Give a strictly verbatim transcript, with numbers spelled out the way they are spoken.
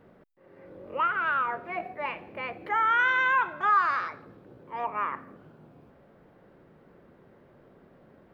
Wow, this thing tastes so good. Okay.